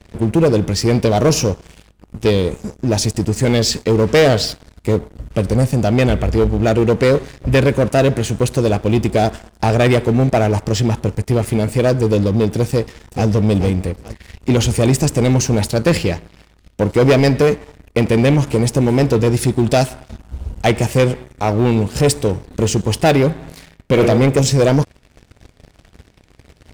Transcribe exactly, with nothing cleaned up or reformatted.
Cultura del presidente Barroso, de las instituciones europeas que pertenecen también al Partido Popular Europeo, de recortar el presupuesto de la política agraria común para las próximas perspectivas financieras desde el dos mil trece al dos mil veinte. Y los socialistas tenemos una estrategia, porque obviamente entendemos que en estos momentos de dificultad hay que hacer algún gesto presupuestario, pero también consideramos